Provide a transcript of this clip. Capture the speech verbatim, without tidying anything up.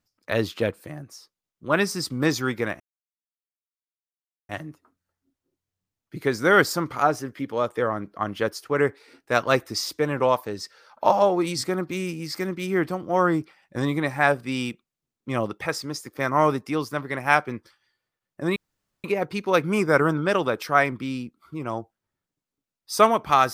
as Jet fans. When is this misery going to end? Because there are some positive people out there on, on Jets Twitter that like to spin it off as, oh, he's going to be, he's going to be here. Don't worry. And then you're going to have the, you know, the pessimistic fan. Oh, the deal's never going to happen. And then you have people like me that are in the middle that try and be, you know, somewhat positive.